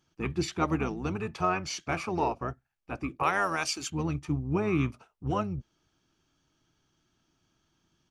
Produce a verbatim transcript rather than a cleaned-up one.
they've discovered a limited-time special offer that the I R S is willing to waive one